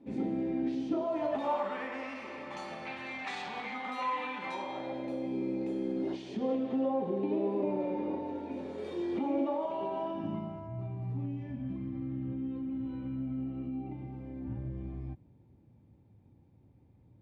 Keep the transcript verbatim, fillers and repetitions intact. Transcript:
Show your glory, show your glory, Lord. Show your glory, Lord. I long for you.